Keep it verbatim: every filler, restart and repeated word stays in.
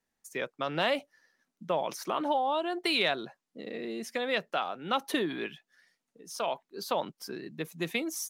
Men nej, Dalsland har en del, ska ni veta, natur, sak, sånt. Det, det finns